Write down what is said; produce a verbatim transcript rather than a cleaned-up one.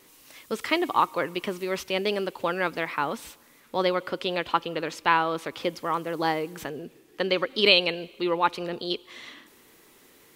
It was kind of awkward because we were standing in the corner of their house while they were cooking or talking to their spouse, or kids were on their legs, and then they were eating and we were watching them eat.